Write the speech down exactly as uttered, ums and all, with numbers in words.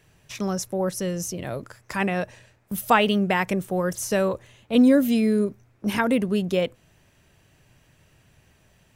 nationalist forces, you know, kind of fighting back and forth. So in your view, how did we get